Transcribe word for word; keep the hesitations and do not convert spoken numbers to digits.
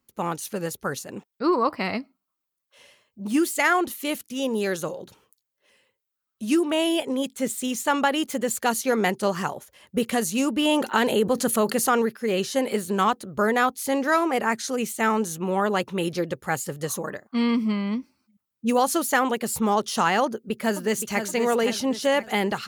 response for this person. Ooh, okay. You sound fifteen years old. You may need to see somebody to discuss your mental health because you being unable to focus on recreation is not burnout syndrome. It actually sounds more like major depressive disorder. Mm-hmm. You also sound like a small child because this because texting this relationship texting and